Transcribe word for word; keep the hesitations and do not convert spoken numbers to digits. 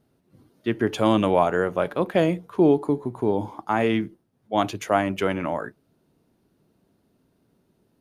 dip your toe in the water of like, okay, cool, cool, cool, cool. I want to try and join an org.